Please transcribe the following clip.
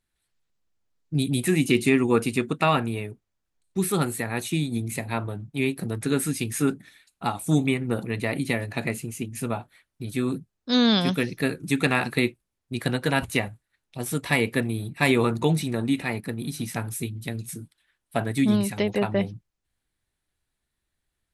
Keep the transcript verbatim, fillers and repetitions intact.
你你自己解决，如果解决不到啊，你也不是很想要去影响他们，因为可能这个事情是啊负面的，人家一家人开开心心是吧？你就就嗯跟跟就跟他可以，你可能跟他讲，但是他也跟你，他有很共情能力，他也跟你一起伤心这样子，反而就影嗯，响对对对。了他们。